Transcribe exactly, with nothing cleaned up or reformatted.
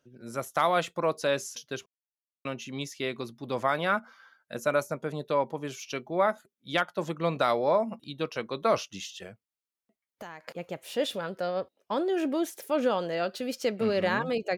zastałaś proces, czy też ci misję jego zbudowania. Zaraz nam pewnie to opowiesz w szczegółach. Jak to wyglądało i do czego doszliście? Tak, jak ja przyszłam, to on już był stworzony. Oczywiście były mhm. ramy i tak